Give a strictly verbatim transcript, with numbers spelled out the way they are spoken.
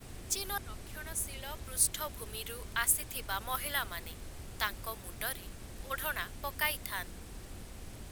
ପ୍ରାଚୀନ ରକ୍ଷଣଶୀଳ ପୃଷ୍ଠଭୂମିରୁ ଆସିଥିବା ମହିଳାମାନେ ତାଙ୍କ ମୁଣ୍ଡରେ ଓଢ଼ଣା ପକାଇଥାନ୍ତି।